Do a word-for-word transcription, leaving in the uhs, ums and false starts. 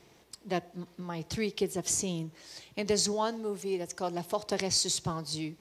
that my three kids have seen. And there's one movie that's called La Forteresse Suspendue.